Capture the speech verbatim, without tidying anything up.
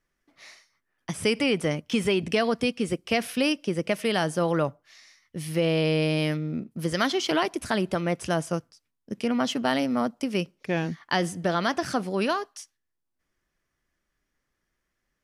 עשיתי את זה, כי זה יתגר אותי, כי זה כיף לי, כי זה כיף לי לעזור לו. ו... וזה משהו שלא הייתי צריכה להתאמץ לעשות. זה כאילו משהו בא לי מאוד טבעי. כן. אז ברמת החברויות,